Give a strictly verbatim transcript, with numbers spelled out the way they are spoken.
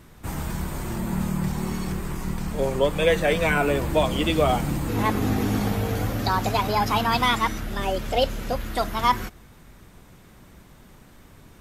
โอ้รถไม่ได้ใช้งานเลยผมบอกอย่างนี้ดีกว่าครับจอดเป็นอย่างเดียวใช้น้อยมากครับใหม่กริปทุกจุดนะครับ